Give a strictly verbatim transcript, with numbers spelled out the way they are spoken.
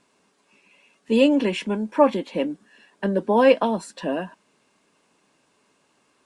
The Englishman prodded him, and the boy asked her.